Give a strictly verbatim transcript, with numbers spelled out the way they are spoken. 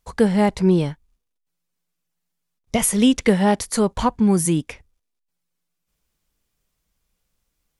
gehört mir. Das Lied gehört zur Popmusik.